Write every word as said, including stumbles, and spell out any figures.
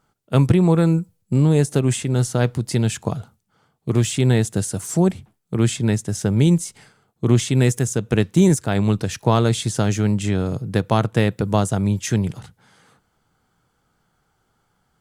În primul rând, nu este rușine să ai puțină școală. Rușine este să furi, rușine este să minți, rușine este să pretinzi că ai multă școală și să ajungi departe pe baza minciunilor.